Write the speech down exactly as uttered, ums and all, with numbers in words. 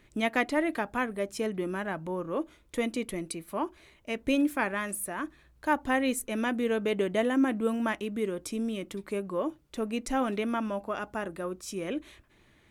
Nyaka tarik apar gachiel dwe mar aboro twenty twenty-four e piny Faransa, ka Paris ema biro bedo dala maduong' ma ibiro timie tukego to gi taonde mamoko apar gauchiel.